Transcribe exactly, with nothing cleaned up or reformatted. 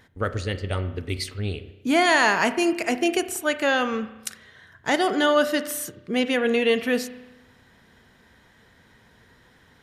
represented on the big screen. Yeah, I think I think it's like um I don't know if it's maybe a renewed interest